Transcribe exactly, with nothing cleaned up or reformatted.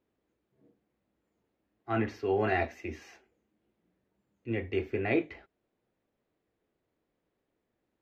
on its own axis in a definite